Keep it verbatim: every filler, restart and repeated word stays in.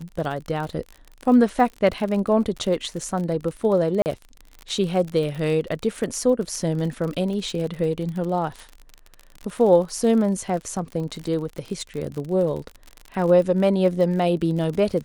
but I doubt it, from the fact that having gone to church the Sunday before they left, she had there heard a different sort of sermon from any she had heard in her life. Before, sermons have something to do with the history of the world. However, many of them may be no better